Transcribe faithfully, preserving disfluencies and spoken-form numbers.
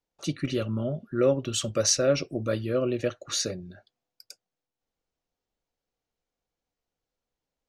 particulièrement lors de son passage au Bayer Leverkusen.